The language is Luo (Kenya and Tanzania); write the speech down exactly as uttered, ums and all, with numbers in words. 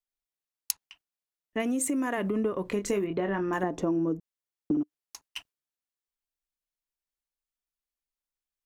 Ranyisi mar adundo oket e wi daram ma ratong' modhuro.